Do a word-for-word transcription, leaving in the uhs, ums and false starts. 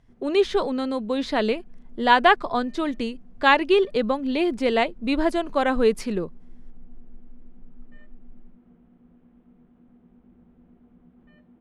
ঊনিশশো ঊননব্বই সালে লাদাখ অঞ্চলটি কার্গিল এবং লেহ জেলায় বিভাজন করা হয়েছিল।